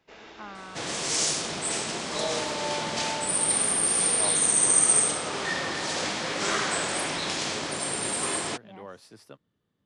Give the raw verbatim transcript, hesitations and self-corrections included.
Um, into yes. our system.